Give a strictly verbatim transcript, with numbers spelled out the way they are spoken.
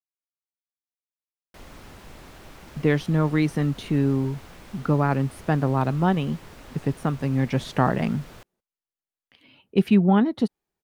There's no reason to go out and spend a lot of money if it's something you're just starting. If you wanted to